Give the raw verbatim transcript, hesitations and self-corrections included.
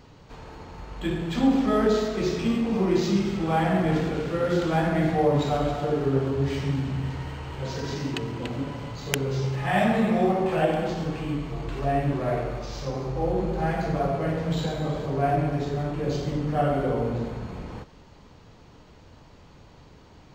The two first is people who received land with the first land reforms after the revolution succeeded. So there's handing more titles to people, land rights. So all the times about twenty percent of the land in this country has been private owned.